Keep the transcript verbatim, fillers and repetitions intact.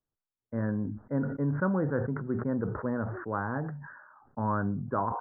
And, and in some ways, I think if we can, to plant a flag on doctors